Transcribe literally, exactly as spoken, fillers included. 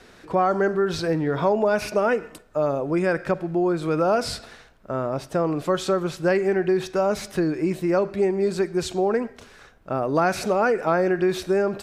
Choir members in your home last night, uh, we had a couple boys with us. Uh, I was telling them the first service, they introduced us to Ethiopian music this morning. Uh, last night, I introduced them to